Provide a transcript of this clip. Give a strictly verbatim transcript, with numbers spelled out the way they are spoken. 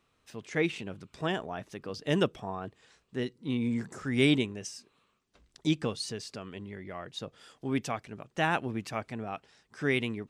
filtration of the plant life that goes in the pond, that you're creating this ecosystem in your yard. So we'll be talking about that. We'll be talking about creating your